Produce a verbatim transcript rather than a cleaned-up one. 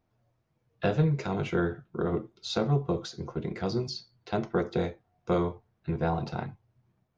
Evan Commager wrote several books including "Cousins", "Tenth Birthday", "Beau", and "Valentine".